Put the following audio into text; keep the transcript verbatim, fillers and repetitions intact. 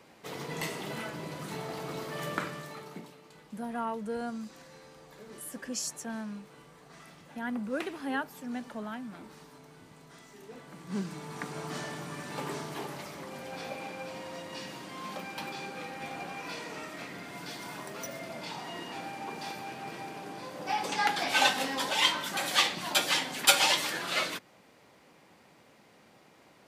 Daraldım, sıkıştım. Yani böyle bir hayat sürmek kolay mı?